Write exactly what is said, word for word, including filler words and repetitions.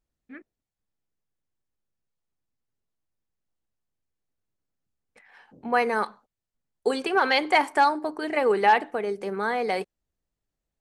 Bueno, últimamente ha estado un poco irregular por el tema de la